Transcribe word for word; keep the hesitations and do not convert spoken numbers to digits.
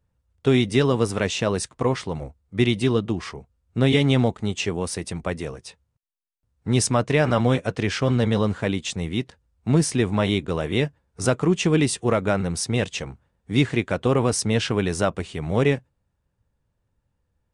То и дело возвращалось к прошлому, бередило душу, но я не мог ничего с этим поделать. Несмотря на мой отрешенно-меланхоличный вид, мысли в моей голове закручивались ураганным смерчем, вихри которого смешивали запахи моря,